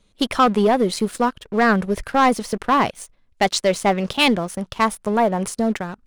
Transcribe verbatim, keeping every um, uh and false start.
He called the others, who flocked round with cries of surprise, fetched their seven candles, and cast the light on Snowdrop.